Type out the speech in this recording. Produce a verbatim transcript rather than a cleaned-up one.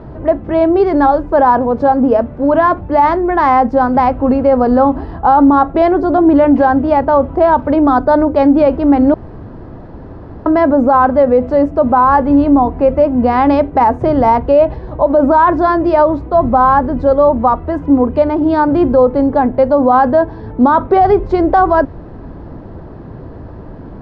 अपने प्रेमी दे नाल फरार हो जाती है। पूरा प्लान बनाया जाता है कुड़ी दे वल्लों। मापियां नूं जदों मिलन जाती है तो उत्थे अपनी माता नूं कहंदी है कि मैनूं मैं बाजार दे विच इस तो बाद ही मौके ते गहने पैसे लैके वो बाजार जाती है। उस तो बाद चलो वापस मुड़ के नहीं आती। दो तीन घंटे तो बाद मापियां दी चिंता वध